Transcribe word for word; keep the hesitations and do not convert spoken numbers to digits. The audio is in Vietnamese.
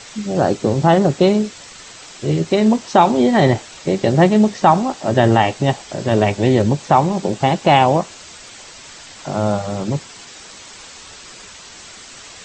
Với lại Cường thấy là cái cái, cái mức sống như thế này nè, cái cảm thấy cái mức sống á, ở Đà Lạt nha, ở Đà Lạt bây giờ mức sống cũng khá cao á. Ờ, mức